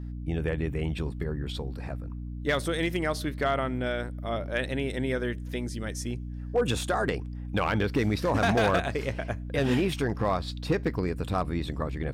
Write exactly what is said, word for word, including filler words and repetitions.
you know, the idea the angels bear your soul to heaven. Yeah. So anything else we've got on uh, uh, any any other things you might see? We're just starting. No, I'm just kidding. We still have more. Yeah. And an Eastern Cross, typically at the top of Eastern Cross, you're going to